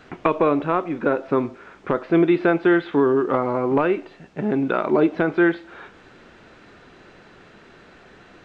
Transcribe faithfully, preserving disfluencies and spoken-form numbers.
Up on top you've got some proximity sensors for uh, light and uh, light sensors.